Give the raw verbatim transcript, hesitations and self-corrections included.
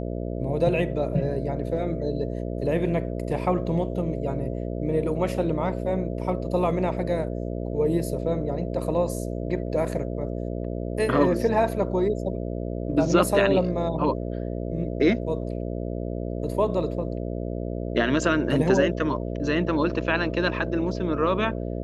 ما هو ده العيب بقى، آه، يعني فاهم ال- العيب انك تحاول تمط م- يعني من القماشه اللي معاك، فاهم، تحاول تطلع منها حاجه كويسه، فاهم، يعني انت خلاص جبت اخرك بقى، اه آه، في بز- الهفله كويسه بقى. يعني بالظبط مثلا يعني. لما هو مم، ايه، اتفضل اتفضل اتفضل. يعني مثلا اللي انت زي هو انت ما زي انت ما قلت فعلا كده لحد الموسم الرابع